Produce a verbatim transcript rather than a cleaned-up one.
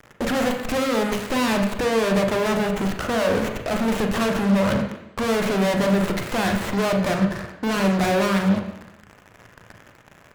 It was a strange, sad story that the lovers disclosed, as Missus Tulkinghorn, glory figures of his success, read them, line by line.